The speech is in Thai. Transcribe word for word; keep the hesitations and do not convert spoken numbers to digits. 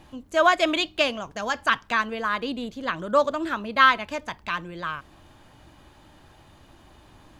เจ๊ว่าเจ๊ไม่ได้เก่งหรอกแต่ว่าจัดการเวลาได้ดีที่หลังโดโด้ก็ต้องทำให้ได้นะแค่จัดการเวลา